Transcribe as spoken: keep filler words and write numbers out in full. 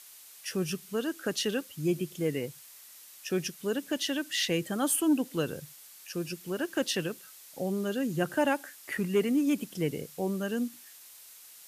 çocukları kaçırıp yedikleri, çocukları kaçırıp şeytana sundukları, çocukları kaçırıp onları yakarak küllerini yedikleri, onların